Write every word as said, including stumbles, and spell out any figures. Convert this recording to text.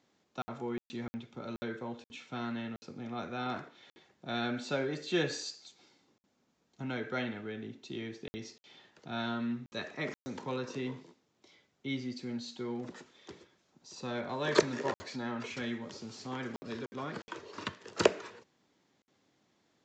that avoids you having to put a low voltage fan in or something like that. Um, so it's just a no-brainer really to use these. Um, they're excellent quality, easy to install. So I'll open the box now and show you what's inside and what they look like.